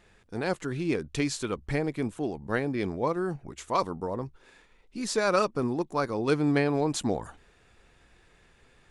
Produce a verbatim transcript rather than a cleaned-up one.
And after he had tasted a pannikin full of brandy and water, which father brought him, he sat up and looked like a living man once more.